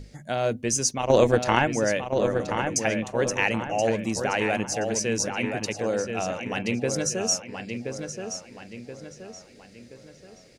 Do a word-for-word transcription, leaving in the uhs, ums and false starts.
uh, business model over time, uh, where it, model over time, it's heading towards adding all of these value-added services, in particular uh, lending businesses, lending businesses, lending businesses, lending businesses.